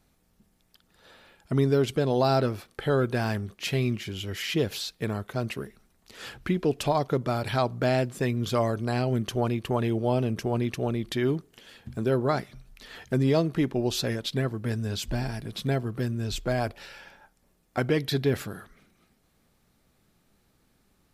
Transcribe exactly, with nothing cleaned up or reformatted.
I mean, there's been a lot of paradigm changes or shifts in our country. People talk about how bad things are now in twenty twenty-one and twenty twenty-two, and they're right. And the young people will say, it's never been this bad. It's never been this bad. I beg to differ.